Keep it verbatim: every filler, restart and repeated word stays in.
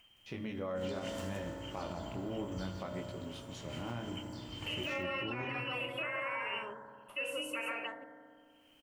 Achei melhor já, né? Pagar tudo, né? Paguei todos os funcionários, fechei tudo.